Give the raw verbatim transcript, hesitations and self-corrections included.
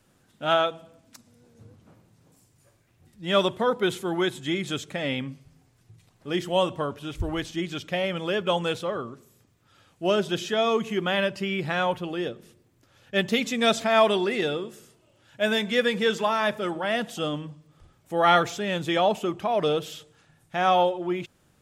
Uh, you know, the purpose for which Jesus came, at least one of the purposes for which Jesus came and lived on this earth, was to show humanity how to live. And teaching us how to live, and then giving His life a ransom for our sins, He also taught us how we